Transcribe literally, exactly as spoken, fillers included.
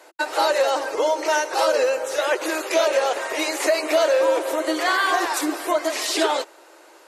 어려 몸만 어려 절뚝거려 인생 걸어 For the light, for the show.